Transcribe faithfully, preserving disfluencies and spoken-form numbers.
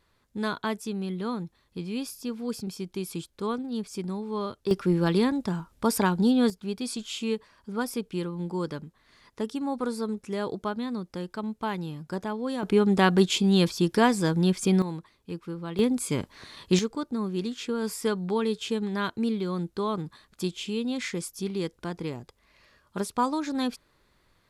на один миллион двести восемьдесят тысяч тонн нефтяного эквивалента по сравнению с две тысячи двадцать первым годом. Таким образом, для упомянутой компании годовой объем добычи нефти и газа в нефтяном эквиваленте ежегодно увеличивался более чем на миллион тонн в течение шести лет подряд. Расположенная в